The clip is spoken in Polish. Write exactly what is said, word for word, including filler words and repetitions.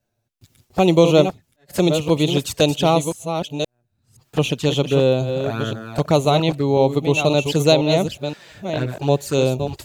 Panie Boże, chcemy Ci powierzyć ten czas. Proszę Cię, żeby to kazanie było wygłoszone przeze mnie w mocy